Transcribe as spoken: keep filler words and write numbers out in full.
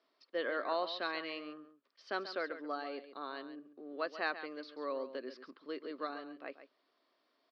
that are all shining some sort of light on what's happening in this world that is completely run by